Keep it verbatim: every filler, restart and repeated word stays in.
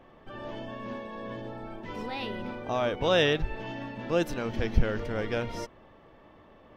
Blade. Alright, Blade. Blade's an okay character, I guess.